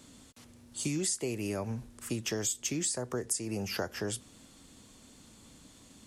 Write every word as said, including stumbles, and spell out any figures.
Hughes Stadium features two separate seating structures.